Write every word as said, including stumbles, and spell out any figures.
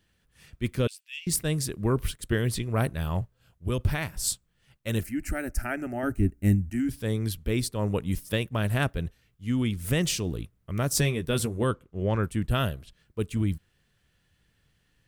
Because these things that we're experiencing right now will pass. And if you try to time the market and do things based on what you think might happen, you eventually, I'm not saying it doesn't work one or two times, but you